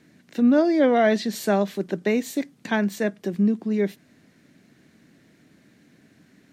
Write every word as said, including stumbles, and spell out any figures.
Familiarize yourself with the basic concept of nuclear